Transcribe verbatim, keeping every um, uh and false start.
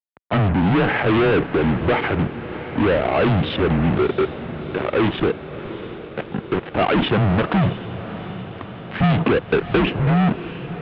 يا حياة البحر يا عيش يا عيش يا عيش النقي فيك أجمل